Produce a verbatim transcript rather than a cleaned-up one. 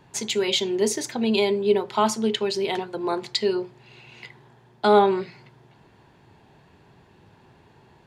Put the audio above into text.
situation. This is coming in, you know, possibly towards the end of the month too. Um,